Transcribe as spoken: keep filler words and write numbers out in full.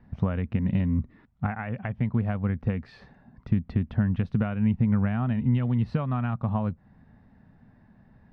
athletic, and, and I, I think we have what it takes to, to turn just about anything around. And, and you know, when you sell non-alcoholic